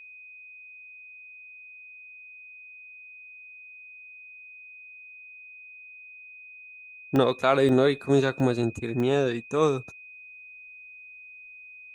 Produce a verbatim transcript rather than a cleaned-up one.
No, claro, y no, y comienza como a sentir miedo y todo.